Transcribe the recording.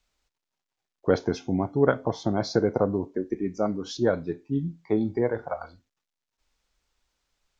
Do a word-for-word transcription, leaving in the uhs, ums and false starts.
Queste sfumature possono essere tradotte utilizzando sia aggettivi che intere frasi.